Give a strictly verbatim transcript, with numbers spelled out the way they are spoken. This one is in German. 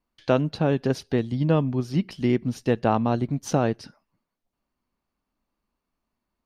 Bestandteil des Berliner Musiklebens der damaligen Zeit.